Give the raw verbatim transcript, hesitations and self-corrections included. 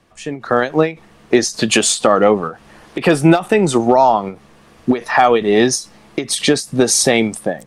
option currently is to just start over. Because nothing's wrong with how it is. It's just the same thing.